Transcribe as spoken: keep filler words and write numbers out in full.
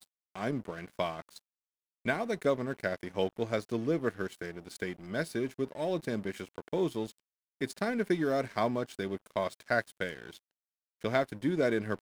I'm Brent Fox. Now that Governor Kathy Hochul has delivered her State of the State message with all its ambitious proposals, it's time to figure out how much they would cost taxpayers. She'll have to do that in her